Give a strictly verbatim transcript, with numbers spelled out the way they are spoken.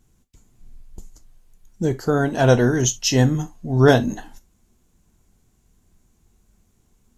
The current editor is Jim Wren.